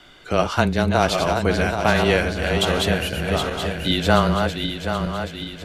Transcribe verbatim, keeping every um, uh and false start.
可汉江大桥会在半夜仍有现旋转，倚仗